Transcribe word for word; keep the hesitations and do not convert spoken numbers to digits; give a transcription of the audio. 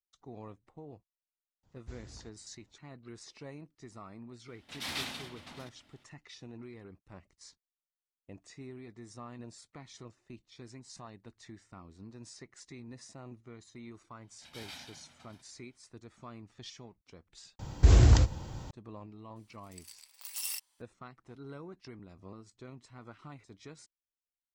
Score of poor. The Versa's seat head restraint design was rated good for whiplash protection and rear impacts. Interior design and special features. Inside the two thousand sixteen Nissan Versa you'll find spacious front seats that are fine for short trips, comfortable on long drives. The fact that lower trim levels don't have a height adjustment